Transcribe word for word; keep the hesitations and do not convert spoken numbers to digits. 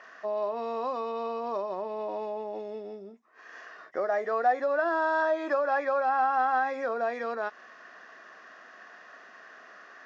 Do dai do dai do dai do dai do dai do dai do dai.